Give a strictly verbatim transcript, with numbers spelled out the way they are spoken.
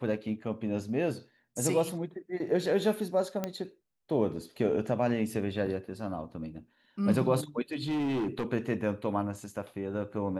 por aqui em Campinas mesmo, mas eu gosto Sim. muito de. Eu, já- eu já fiz basicamente todas, porque eu, eu trabalhei em cervejaria artesanal também, né? Mas eu gosto Uhum. muito de. Tô pretendendo tomar na sexta-feira pelo